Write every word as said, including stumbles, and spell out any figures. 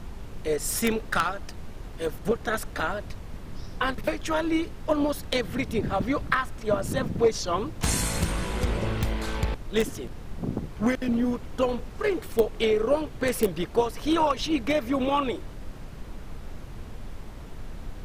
a SIM card, a voter's card, and virtually almost everything. Have you asked yourself question? Listen, when you don't print for a wrong person because he or she gave you money,